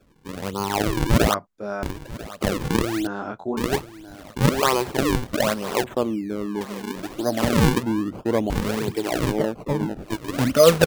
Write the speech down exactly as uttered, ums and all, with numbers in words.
ألعب أكون أكون علشان يعني أوصل لصورة معينة صورة معينة كده. أنت قصدك